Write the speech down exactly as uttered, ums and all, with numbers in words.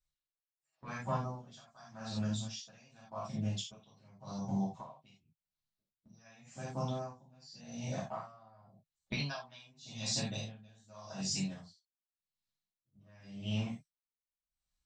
Foi quando já faz mais ou menos uns três a quatro meses que eu tô trampando como copy. E aí foi quando eu comecei a finalmente receber os meus dólarzinhos. E aí